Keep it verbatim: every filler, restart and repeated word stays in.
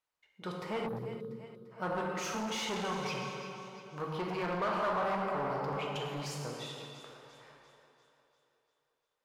do tego, aby czuć się dobrze, bo kiedy ja macham ręką na tą rzeczywistość,